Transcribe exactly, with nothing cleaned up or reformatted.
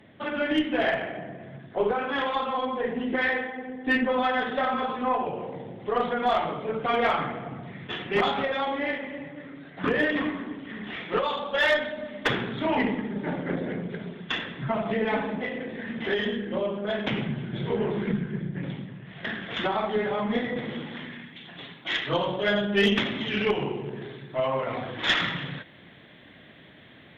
Ogarnęła nową technikę tynkowania ścian maszynowo. Proszę bardzo, przedstawiamy. Nabieramy, dym, rozpęd, szum. Nabieramy, dym, rozpęd, szum. Nabieramy, rozpęd, dym i szum. Dobra.